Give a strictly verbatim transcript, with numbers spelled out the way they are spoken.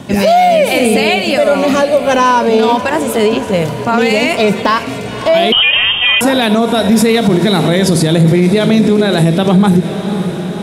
¿En serio? Pero no es algo grave. No, pero así se dice. Miren, está... Ahí se la nota, dice ella, publica en las redes sociales, definitivamente una de las etapas más